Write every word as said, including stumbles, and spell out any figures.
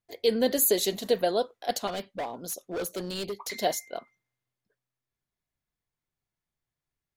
in the decision to develop atomic bombs was the need to test them.